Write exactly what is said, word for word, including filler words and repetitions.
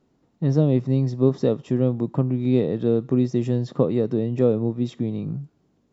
and some evenings both sets of children would congregate at the police station's courtyard to enjoy a movie screening